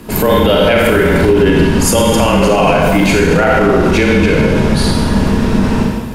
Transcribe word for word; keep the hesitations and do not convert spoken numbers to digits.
from the effort included Sometimes I, featuring rapper Jim Jones.